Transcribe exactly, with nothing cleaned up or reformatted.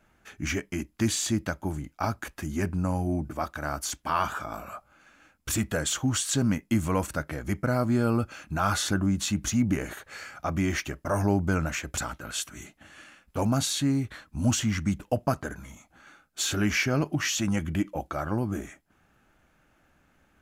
že i ty si takový akt jednou, dvakrát spáchal. Při té schůzce mi Ivlov také vyprávěl následující příběh, aby ještě prohloubil naše přátelství. Tomasi, musíš být opatrný. Slyšel už si někdy o Karlovi?